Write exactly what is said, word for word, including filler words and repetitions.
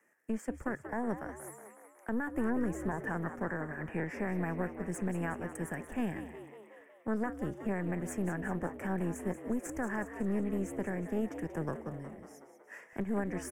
You support all of us. I'm not the only small-town reporter around here sharing my work with as many outlets as I can. We're lucky here in Mendocino and Humboldt counties that we still have communities that are engaged with the local news and who understand